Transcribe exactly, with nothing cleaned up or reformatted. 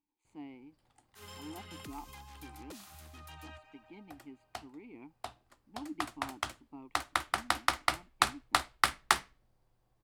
say a leopard drop cricket was just beginning his career, nobody bothers about his opinion on anything.